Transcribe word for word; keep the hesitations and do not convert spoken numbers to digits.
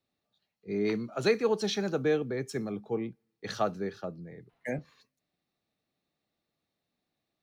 אז הייתי רוצה שנדבר בעצם על כל אחד ואחד מאלו. כן.